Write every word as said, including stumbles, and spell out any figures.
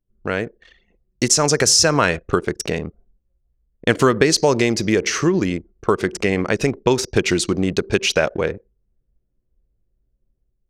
right? It sounds like a semi-perfect game. And for a baseball game to be a truly perfect game, I think both pitchers would need to pitch that way.